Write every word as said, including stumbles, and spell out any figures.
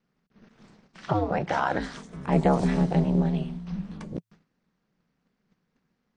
Oh my God, I don't have any money.